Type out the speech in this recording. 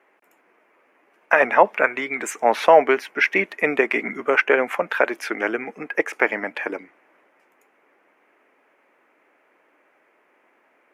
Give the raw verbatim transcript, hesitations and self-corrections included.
Ein Hauptanliegen des Ensembles besteht in der Gegenüberstellung von Traditionellem und Experimentellem.